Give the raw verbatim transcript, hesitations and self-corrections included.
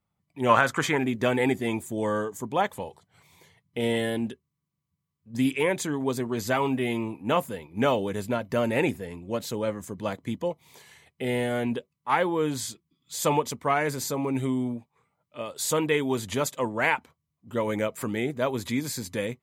you know, has Christianity done anything for, for black folk? And the answer was a resounding nothing. No, it has not done anything whatsoever for black people. And I was somewhat surprised as someone who uh, Sunday was just a wrap growing up for me. That was Jesus's day.